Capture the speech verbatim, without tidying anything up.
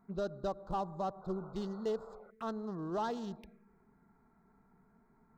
the, the cover to the left and right.